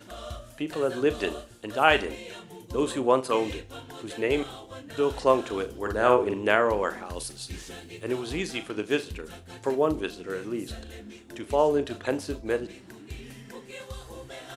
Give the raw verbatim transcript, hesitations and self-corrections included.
People had lived in and died in, those who once owned it, whose name still clung to it, were now in narrower houses, and it was easy for the visitor, for one visitor at least, to fall into pensive meditation.